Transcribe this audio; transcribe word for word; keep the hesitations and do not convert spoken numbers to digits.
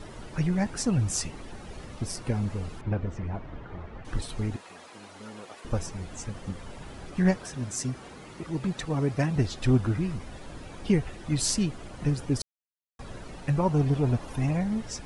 "Oh, Your Excellency!" The scoundrel Lebedhy Apgar persuaded him in a murmur of fussy acceptance. "Your Excellency, it will be to our advantage to agree. Here, you see, there's this, and all the little affairs.